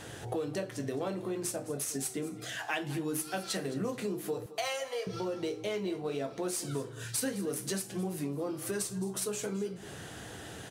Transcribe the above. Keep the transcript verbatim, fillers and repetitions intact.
contact the OneCoin support system, and he was actually looking for anybody anywhere possible. So he was just moving on Facebook, social media.